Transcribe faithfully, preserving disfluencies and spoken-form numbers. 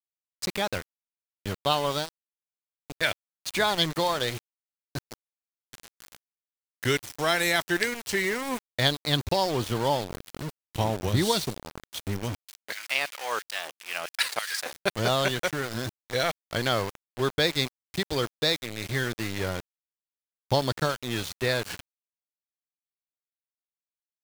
together. You follow that? Yeah. It's John and Gordy. Good Friday afternoon to you. And and Paul was a roller. Paul was. He was a roller. He was. And or dead. You know, it's hard to say. Well, you're true. Yeah. I know. We're begging. People are begging to hear the uh, Paul McCartney is dead